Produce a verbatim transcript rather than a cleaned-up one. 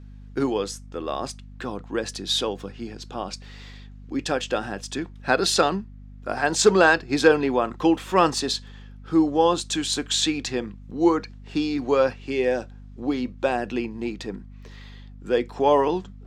who was the last, God rest his soul, for he has passed, we touched our hats to, had a son, a handsome lad, his only one, called Francis, who was to succeed him. Would he were here, we badly need him. They quarrelled,